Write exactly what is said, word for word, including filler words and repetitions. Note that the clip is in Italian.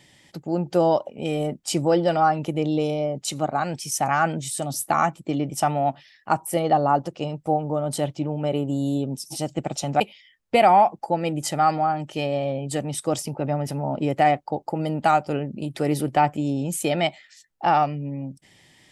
questo punto, ehm, ci vogliono anche delle ci vorranno, ci saranno, ci sono stati delle, diciamo, azioni dall'alto che impongono certi numeri di certe percentuali, però come dicevamo anche i giorni scorsi in cui abbiamo, diciamo, io e te co commentato i tuoi risultati insieme, um,